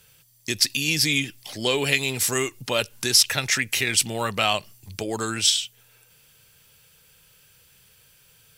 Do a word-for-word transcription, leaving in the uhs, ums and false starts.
It's easy, low-hanging fruit, but this country cares more about borders